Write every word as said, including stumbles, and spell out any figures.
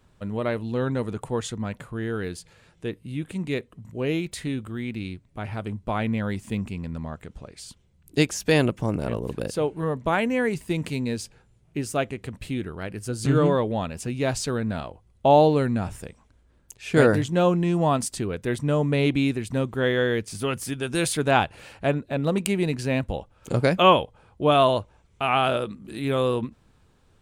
And what I've learned over the course of my career is that you can get way too greedy by having binary thinking in the marketplace. Expand upon that okay. a little bit. So remember, binary thinking is is like a computer, right? It's a zero mm-hmm. or a one. It's a yes or a no, all or nothing. Sure. Right? There's no nuance to it. There's no maybe. There's no gray area. It's, so it's either this or that. And and let me give you an example. Okay. Oh, well, uh, you know,